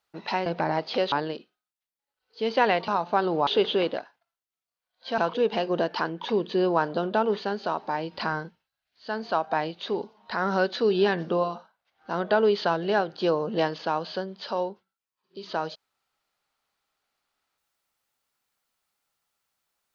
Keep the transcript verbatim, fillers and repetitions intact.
拍把它切完里。接下来调好放入碗碎碎的，切好醉排骨的糖醋汁，碗中倒入三勺白糖、三勺白醋，糖和醋一样多，然后倒入一勺料酒、两勺生抽、一勺